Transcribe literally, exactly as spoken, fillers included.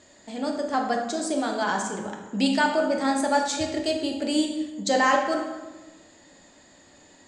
बहनों तथा बच्चों से मांगा आशीर्वाद। बीकापुर विधानसभा क्षेत्र के पिपरी जलालपुर